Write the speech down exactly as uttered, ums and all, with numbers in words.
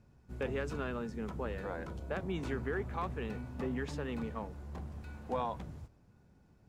That he has an idol, he's gonna play it. Right. That means you're very confident that you're sending me home. Well,